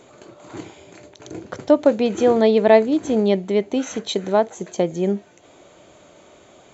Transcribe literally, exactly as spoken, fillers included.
кто победил на евровидении две тысячи двадцать один